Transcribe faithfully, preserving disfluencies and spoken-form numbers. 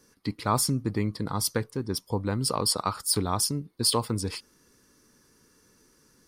Die klassenbedingten Aspekte des Problems außer Acht zu lassen, ist offensichtlich.